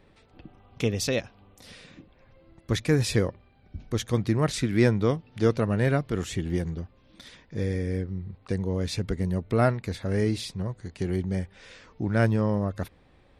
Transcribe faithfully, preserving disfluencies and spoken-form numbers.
¿Qué desea? Pues ¿qué deseo? Pues continuar sirviendo de otra manera, pero sirviendo. Eh, tengo ese pequeño plan que sabéis, ¿no? Que quiero irme un año a